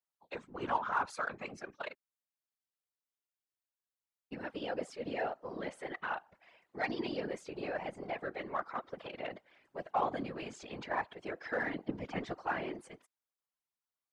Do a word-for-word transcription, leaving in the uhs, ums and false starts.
if we don't have certain things in place. You have a yoga studio, listen up. Running a yoga studio has never been more complicated. With all the new ways to interact with your current and potential clients, it's